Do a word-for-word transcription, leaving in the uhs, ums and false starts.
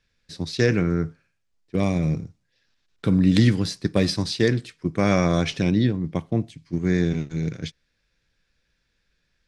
essentiel. Euh, tu vois, euh, comme les livres, c'était pas essentiel, tu pouvais pas acheter un livre, mais par contre, tu pouvais euh, acheter